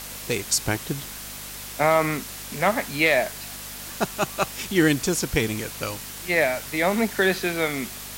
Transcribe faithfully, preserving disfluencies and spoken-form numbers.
they expected? Um, not yet. You're anticipating it, though. Yeah, the only criticism